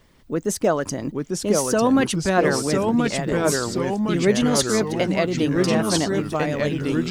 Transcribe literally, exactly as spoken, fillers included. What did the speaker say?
with the skeleton, with the skeleton is so much better with so the much edits. Better with the original script and editing definitely violated.